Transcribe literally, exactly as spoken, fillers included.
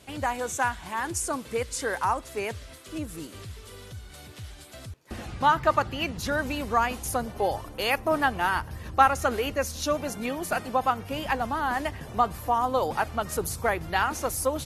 Dahil sa handsome picture outfit ni V. Mga kapatid, Jervy Wrightson po, eto na nga. Para sa latest showbiz news at iba pang kay alaman, mag-follow at mag-subscribe na sa social